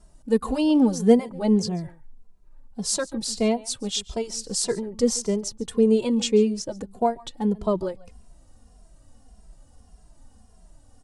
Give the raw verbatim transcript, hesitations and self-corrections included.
The Queen was then at Windsor, a circumstance which placed a certain distance between the intrigues of the court and the public.